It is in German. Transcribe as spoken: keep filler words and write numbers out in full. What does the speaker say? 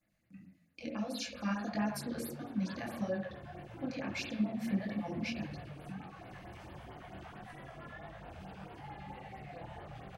Die Aussprache dazu ist noch nicht erfolgt und die Abstimmung findet morgen statt.